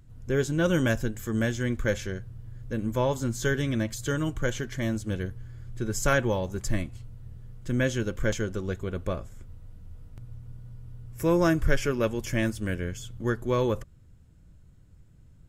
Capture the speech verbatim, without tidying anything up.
There is another method for measuring pressure that involves inserting an external pressure transmitter to the sidewall of the tank to measure the pressure of the liquid above. Flowline pressure level transmitters work well with